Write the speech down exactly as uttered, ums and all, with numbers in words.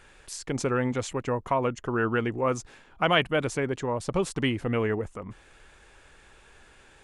Considering just what your college career really was, I might better say that you are supposed to be familiar with them.